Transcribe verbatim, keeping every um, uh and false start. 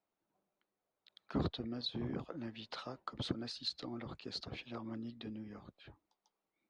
Kurt Masur l'invitera comme son assistant à l'Orchestre philharmonique de New York.